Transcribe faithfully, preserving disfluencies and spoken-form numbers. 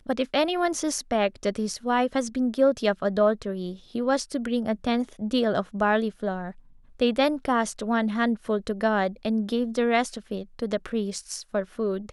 But if anyone suspect that his wife has been guilty of adultery, he was to bring a tenth deal of barley flour. They then cast one handful to God and gave the rest of it to the priests for food.